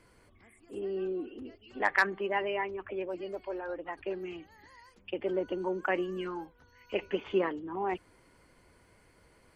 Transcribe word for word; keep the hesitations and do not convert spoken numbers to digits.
y la cantidad de años que llevo yendo, pues la verdad que me que te, le tengo un cariño especial, ¿no?